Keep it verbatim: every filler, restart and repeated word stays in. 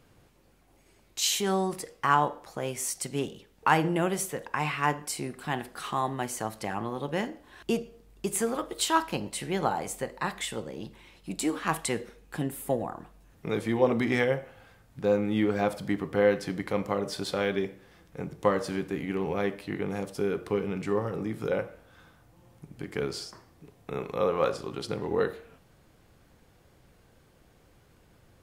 chilled out place to be. I noticed that I had to kind of calm myself down a little bit. It It's a little bit shocking to realize that actually you do have to conform. And if you want to be here, then you have to be prepared to become part of society. And the parts of it that you don't like, you're going to have to put in a drawer and leave there. Because otherwise it'll just never work.